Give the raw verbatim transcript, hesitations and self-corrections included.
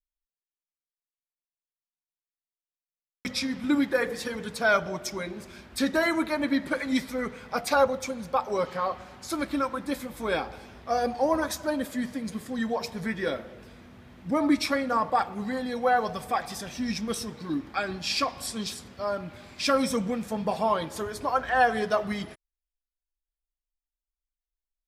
YouTube, Louis Davies here with the Terrible Twins. Today we're going to be putting you through a Terrible Twins back workout, something a little bit different for you. Um, I want to explain a few things before you watch the video. When we train our back, we're really aware of the fact it's a huge muscle group, and shots and um, shows are won from behind, so it's not an area that we